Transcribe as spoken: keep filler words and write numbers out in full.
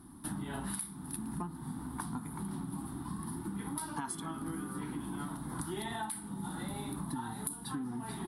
Yeah. Fun. Okay. Pastor. Yeah. I, I, two right.